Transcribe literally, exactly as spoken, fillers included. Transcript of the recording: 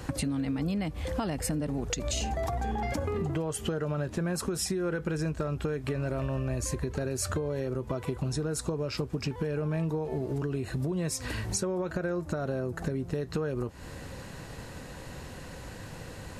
nacionalne manjine Aleksandar Vučić. Dosto je Romane Temensko sio reprezentanto je generalno sekretaresko Evropake konzilesko baš opučipe Romengo u Urlih Bunjes sa ovakarel tare aktiviteto Evropa.